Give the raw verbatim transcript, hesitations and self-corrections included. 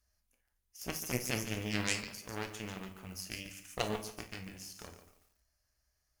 Systems engineering, as originally conceived, falls within this scope.